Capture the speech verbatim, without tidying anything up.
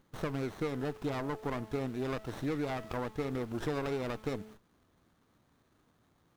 samayseen dadkii aad la kulanteen iyo la tashiyadii aad qabateen ee bulshada la yeelateen